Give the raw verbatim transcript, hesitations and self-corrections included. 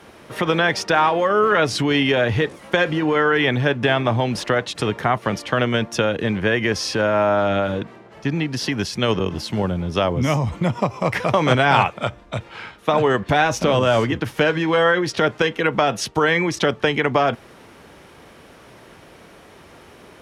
For the next hour, as we uh, hit February and head down the home stretch to the conference tournament uh, in Vegas. Uh, didn't need to see the snow, though, this morning as I was no, no. coming out. Thought we were past all that. We get to February, we start thinking about spring, we start thinking about